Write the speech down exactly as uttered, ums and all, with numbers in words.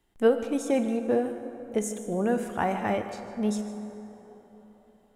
Wirkliche Liebe ist ohne Freiheit nicht